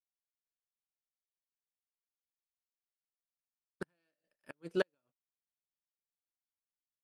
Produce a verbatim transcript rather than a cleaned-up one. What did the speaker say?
É muito legal.